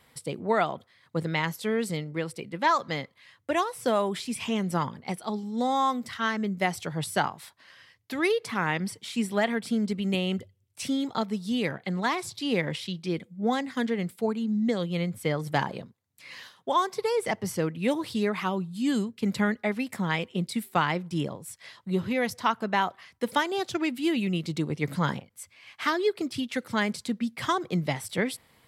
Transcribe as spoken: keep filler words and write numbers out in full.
estate world with a master's in real estate development, but also she's hands-on as a long-time investor herself. Three times she's led her team to be named Team of the Year, and last year she did one hundred forty million dollars in sales value. Well, on today's episode, you'll hear how you can turn every client into five deals. You'll hear us talk about the financial review you need to do with your clients, how you can teach your clients to become investors,